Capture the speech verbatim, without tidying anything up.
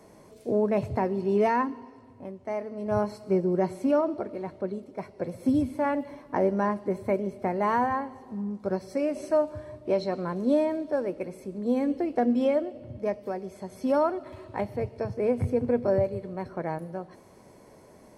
una estabilidad en términos de duración, porque las políticas precisan, además de ser instaladas, un proceso de ayornamiento, de crecimiento y también de actualización a efectos de siempre poder ir mejorando.